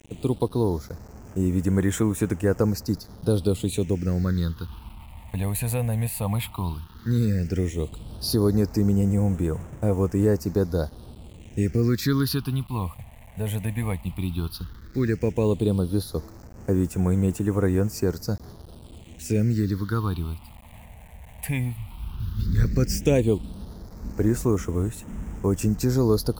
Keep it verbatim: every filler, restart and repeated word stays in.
от трупа Клоуша. И, видимо, решил все-таки отомстить, дождавшись удобного момента. Плелся за нами с самой школы. Не, дружок, сегодня ты меня не убил, а вот я тебя да. И получилось это неплохо. Даже добивать не придется. Пуля попала прямо в висок. А ведь мы метили в район сердца. Сэм еле выговаривает. Ты меня подставил. Прислушиваюсь. Очень тяжело с такой